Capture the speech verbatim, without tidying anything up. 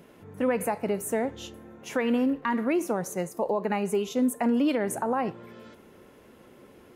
through executive search, training, and resources for organizations and leaders alike.